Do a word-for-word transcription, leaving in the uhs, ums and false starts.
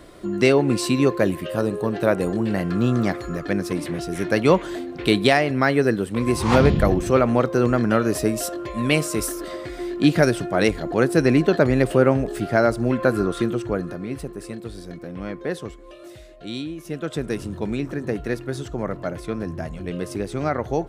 de homicidio calificado en contra de una niña de apenas seis meses. Detalló que ya en mayo del dos mil diecinueve causó la muerte de una menor de seis meses, hija de su pareja. Por este delito también le fueron fijadas multas de doscientos cuarenta mil setecientos sesenta y nueve pesos y ciento ochenta y cinco mil treinta y tres pesos como reparación del daño. La investigación arrojó